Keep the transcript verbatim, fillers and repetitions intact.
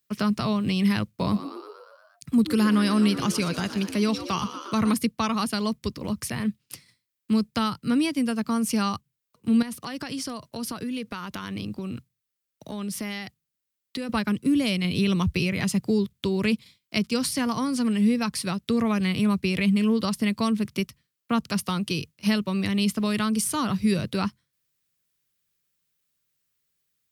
välttämättä ole niin helppoa. Mutta kyllähän noi on niitä asioita, että mitkä johtaa varmasti parhaaseen lopputulokseen. Mutta mä mietin tätä kans ja mun mielestä aika iso osa ylipäätään niin kun on se työpaikan yleinen ilmapiiri ja se kulttuuri. Että jos siellä on semmoinen hyväksyvä, turvallinen ilmapiiri, niin luultavasti ne konfliktit ratkaistaankin helpommin ja niistä voidaankin saada hyötyä.